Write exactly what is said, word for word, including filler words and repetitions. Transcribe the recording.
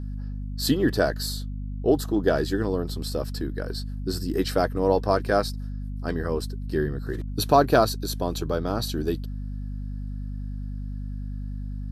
Senior techs, old school guys, you're going to learn some stuff too, guys. This is the H V A C Know-It-All podcast. I'm your host, Gary McCready. This podcast is sponsored by Master. They